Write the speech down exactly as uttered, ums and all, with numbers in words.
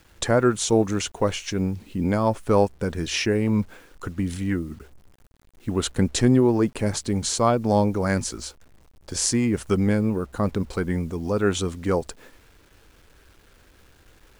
tattered soldier's question, he now felt that his shame could be viewed. He was continually casting sidelong glances to see if the men were contemplating the letters of guilt.